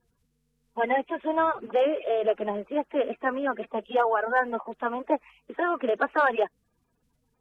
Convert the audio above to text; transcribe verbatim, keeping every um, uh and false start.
Bueno, esto es uno de eh, lo que nos decía este, este amigo que está aquí aguardando justamente, es algo que le pasa a varias